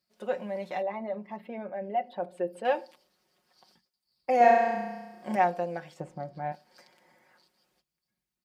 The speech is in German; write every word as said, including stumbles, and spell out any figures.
drücken, wenn ich alleine im Café mit meinem Laptop sitze. Ähm, ja, und dann mache ich das manchmal.